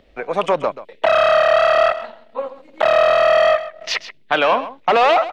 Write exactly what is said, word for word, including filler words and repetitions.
ఒకసారి చూద్దాం. Hello hello